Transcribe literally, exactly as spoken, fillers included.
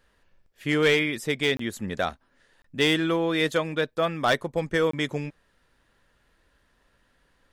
브이오에이 세계 뉴스입니다. 내일로 예정됐던 마이크 폼페오 미 국